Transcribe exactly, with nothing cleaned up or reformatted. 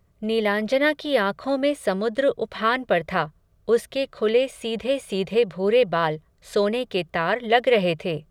नीलांजना की आँखों में समुद्र उफान पर था, उसके खुले सीधे सीधे भूरे बाल, सोने के तार लग रहे थे